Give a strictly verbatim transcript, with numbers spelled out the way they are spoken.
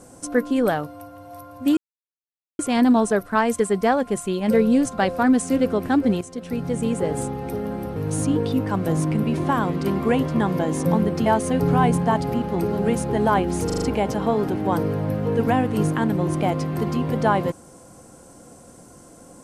per kilo. These animals are prized as a delicacy and are used by pharmaceutical companies to treat diseases. Sea cucumbers can be found in great numbers on the They are so prized that people will risk their lives to get a hold of one. The rarer these animals get, the deeper divers